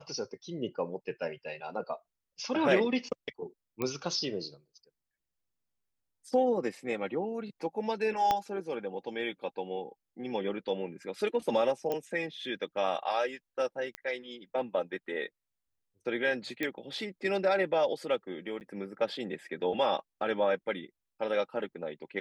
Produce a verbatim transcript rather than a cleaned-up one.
とちゃって筋肉は持ってたみたいな、なんか、それをはい。両立は結構難しいイメージなんですけど。そうですね。まあ、料理、どこまでのそれぞれで求めるかとも、にもよると思うんですが、それこそマラソン選手とか、ああいった大会にバンバン出て、それぐらいの持久力欲しいっていうのであれば、おそらく両立難しいんですけど、まあ、あれはやっぱり体が軽くないと怪